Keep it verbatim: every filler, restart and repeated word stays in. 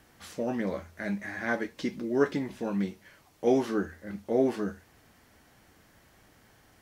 formula and have it keep working for me over and over.